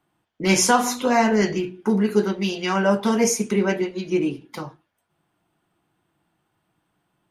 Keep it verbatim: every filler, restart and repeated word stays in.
Nei software di pubblico dominio l'autore si priva di ogni diritto.